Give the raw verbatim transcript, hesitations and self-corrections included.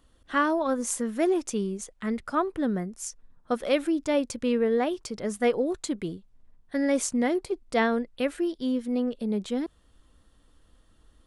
How are the civilities and compliments of every day to be related as they ought to be, unless noted down every evening in a journal?